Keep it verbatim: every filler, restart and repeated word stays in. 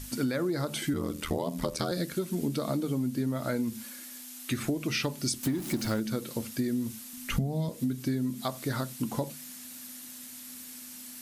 Larry hat für Tor Partei ergriffen, unter anderem indem er ein gefotoshopptes Bild geteilt hat, auf dem Thor mit dem abgehackten Kopf